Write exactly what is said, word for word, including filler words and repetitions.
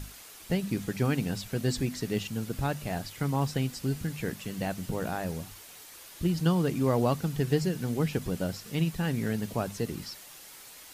Thank you for joining us for this week's edition of the podcast from All Saints Lutheran Church in Davenport, Iowa. Please know that you are welcome to visit and worship with us anytime you're in the Quad Cities.